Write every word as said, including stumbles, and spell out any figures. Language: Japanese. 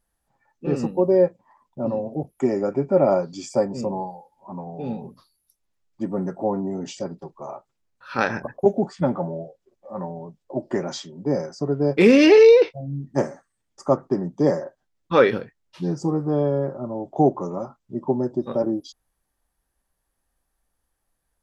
で、うん、そこで、あの、OK が出たら、実際にその、うん、あの、うん、自分で購入したりとか、はい、広告費なんかも、あの、OK らしいんで、それで、えーね、使ってみて、はいはい。で、それで、あの、効果が見込めてたりして、